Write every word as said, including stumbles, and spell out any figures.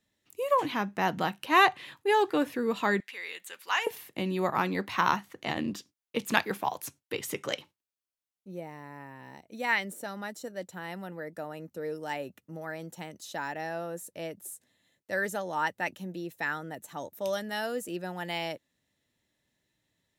You don't have bad luck, Kat. We all go through hard periods of life, and you are on your path, and it's not your fault, basically. Yeah. Yeah, and so much of the time when we're going through, like, more intense shadows, it's there's a lot that can be found that's helpful in those, even when it